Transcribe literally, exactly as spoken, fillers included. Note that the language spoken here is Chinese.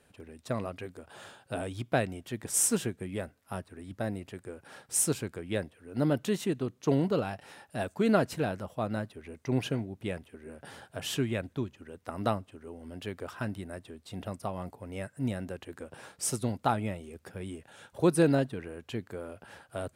就是降了这个呃一百你这个四十个元啊，就是一百你这个四十个元，就是那么这些都总的来呃归纳起来的话呢，就是终身无变，就是呃十元度，就是等等，就是我们这个汉地呢就经常早晚过年年的这个四种大愿也可以，或者呢就是这个呃